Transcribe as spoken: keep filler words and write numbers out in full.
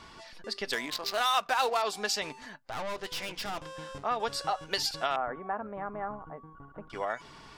Those kids are useless. Ah, Bow Wow's missing! Bow Wow the Chain Chomp! Oh, what's up, Miss... Uh, are you Madam Meow Meow? I think you are.